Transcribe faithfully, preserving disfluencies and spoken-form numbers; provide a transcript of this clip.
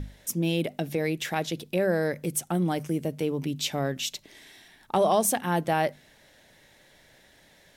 made a very tragic error, it's unlikely that they will be charged. I'll also add that